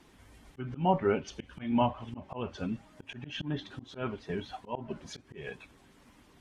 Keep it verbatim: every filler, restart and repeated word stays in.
With the moderates becoming more cosmopolitan, the traditionalist conservatives have all but disappeared.